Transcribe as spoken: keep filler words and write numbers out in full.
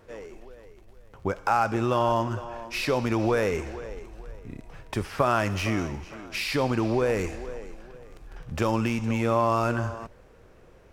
Where I belong, show me the way to find you. Show me the way. Don't lead me on.